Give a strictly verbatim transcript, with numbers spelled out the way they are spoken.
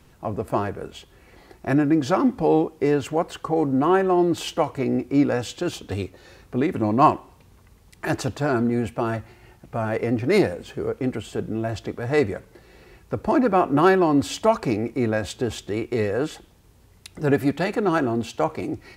of the fibers. And an example is what's called nylon stocking elasticity. Believe it or not, that's a term used by, by engineers who are interested in elastic behavior. The point about nylon stocking elasticity is that if you take a nylon stocking